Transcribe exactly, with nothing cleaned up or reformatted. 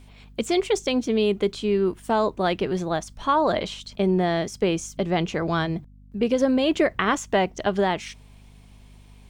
It's interesting to me that you felt like it was less polished in the space adventure one, because a major aspect of that sh-